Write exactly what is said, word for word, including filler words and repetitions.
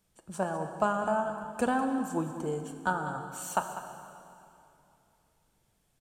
fel bara, grawnfwydydd a tha.